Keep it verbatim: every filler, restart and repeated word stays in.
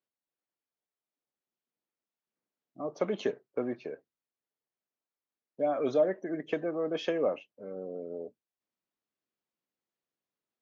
A, tabii ki, tabii ki. Ya, özellikle ülkede böyle şey var, eee